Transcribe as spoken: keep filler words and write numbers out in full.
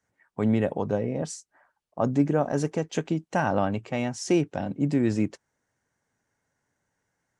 hogy mire odaérsz, addigra ezeket csak így tálalni kelljen szépen, időzít,